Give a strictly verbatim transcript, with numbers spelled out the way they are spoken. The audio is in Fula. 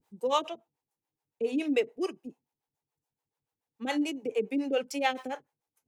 gooto e yimɓe ɓurɓe mallidde e binndol théâtre